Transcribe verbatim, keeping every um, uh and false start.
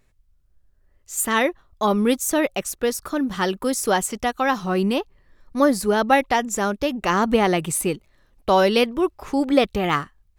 Sir, Amritsar এক্সপ্ৰেছখন ভালকৈ চোৱা চিতা কৰা হয়নে? মই যোৱাবাৰ তাত যাওঁতে গা বেয়া লাগিছিল। টয়লেটবোৰ খুব লেতেৰা।